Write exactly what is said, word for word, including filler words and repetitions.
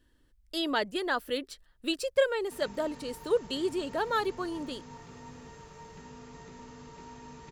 ఈ మధ్య నా ఫ్రిడ్జ్ విచిత్రమైన శబ్దాలు చేస్తూ డీజేగా మారిపోయింది.